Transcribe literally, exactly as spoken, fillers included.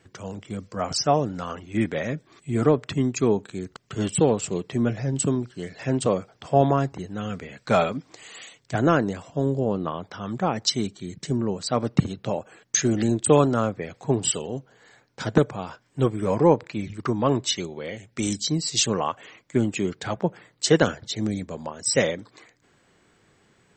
동기 브라셀 난 유베 유럽 팀족이 대조소 팀을 한좀기 한조 토마디 나베가 자나니 홍고나 담자치기 팀로 사버티도 주링조나베 공소 다드파 노비유럽기 유루망치웨 베이징 시쇼라 견주 잡고 재단 재미이버만세